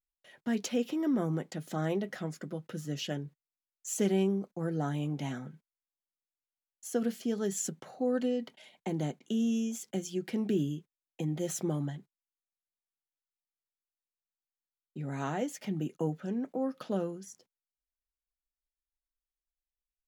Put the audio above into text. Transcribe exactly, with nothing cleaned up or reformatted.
By taking a moment to find a comfortable position, sitting or lying down, so to feel as supported and at ease as you can be in this moment. Your eyes can be open or closed.